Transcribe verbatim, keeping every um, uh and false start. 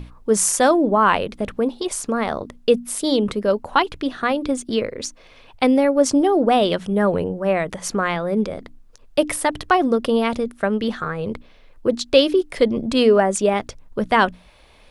was so wide that when he smiled, it seemed to go quite behind his ears, and there was no way of knowing where the smile ended, except by looking at it from behind, which Davy couldn't do as yet without